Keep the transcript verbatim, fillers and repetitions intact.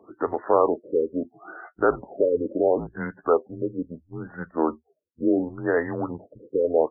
nekem a fáradtságok nem számok rá időt, mert én meg vagyok bűzítve, hogy jól, milyen jól is tisztálnak